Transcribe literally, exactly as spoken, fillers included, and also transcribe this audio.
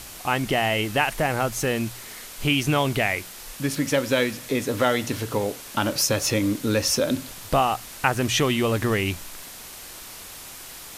I'm gay. That's Dan Hudson. He's non-gay. This week's episode is a very difficult and upsetting listen. But, as I'm sure you'll agree,